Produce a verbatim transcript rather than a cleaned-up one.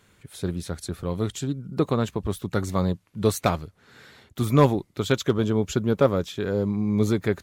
w serwisach cyfrowych, czyli dokonać po prostu tak zwanej dostawy. Tu znowu troszeczkę będziemy uprzedmiotować muzykę,